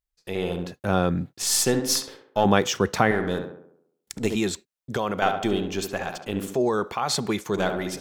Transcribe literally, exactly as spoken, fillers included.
And um, since All Might's retirement, that he has gone about doing just that, and for possibly for that reason.